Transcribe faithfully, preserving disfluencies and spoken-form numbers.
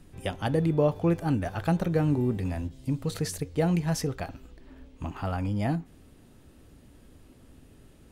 yang ada di bawah kulit Anda akan terganggu dengan impuls listrik yang dihasilkan, menghalanginya